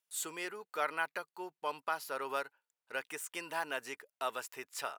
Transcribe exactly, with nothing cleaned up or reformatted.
सुमेरु कर्नाटकको पम्पा सरोवर र किष्किन्धा नजिक अवस्थित छ।